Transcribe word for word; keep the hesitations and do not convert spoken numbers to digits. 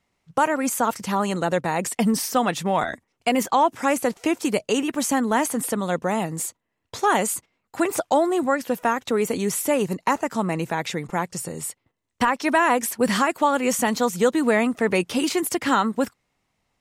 buttery soft Italian leather bags, and so much more. And is all priced at fifty to eighty percent less than similar brands. Plus, Quince only works with factories that use safe and ethical manufacturing practices. Pack your bags with high-quality essentials you'll be wearing for vacations to come with